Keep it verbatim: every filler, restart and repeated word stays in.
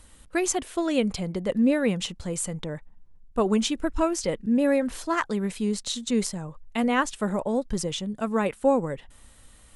Grace had fully intended that Miriam should play center, but when she proposed it, Miriam flatly refused to do so and asked for her old position of right forward.